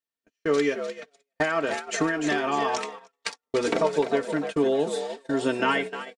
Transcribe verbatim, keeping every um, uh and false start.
I'll show you how to trim that off with a couple different tools. There's a knife